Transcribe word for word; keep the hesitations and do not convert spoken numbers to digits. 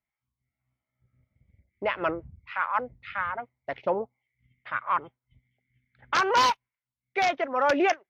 nè mình thả on thả đó tại chúng thả on on mẹ kê chân một rồi liên